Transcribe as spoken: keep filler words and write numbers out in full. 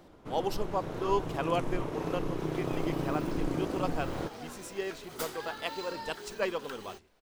অবসরপ্রাপ্ত খেলোয়াড়দের অন্যান্য ক্রিকেট লিগে খেলা থেকে বিরত রাখার বিসিসিআই এর সিদ্ধান্তটা একেবারে যাচ্ছেতাই রকমের বাজে।